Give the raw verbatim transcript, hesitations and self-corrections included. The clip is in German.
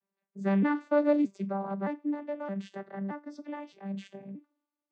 Sein Nachfolger ließ die Bauarbeiten an der neuen Stadtanlage sogleich einstellen.